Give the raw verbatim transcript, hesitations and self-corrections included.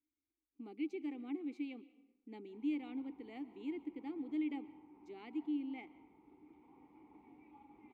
மகிழ்ச்சிகரமான விஷயம், நம்ம இந்திய ராணுவத்துல வீரத்துக்கு தான் முதலிடம், ஜாதிக்கு இல்ல.